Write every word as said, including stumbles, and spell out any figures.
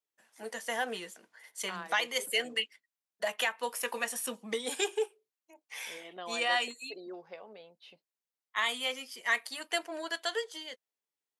Muita serra mesmo. Você Ai, vai descendo, de... daqui a pouco você começa a subir. É, não, e aí frio, realmente. Aí a gente, aqui o tempo muda todo dia.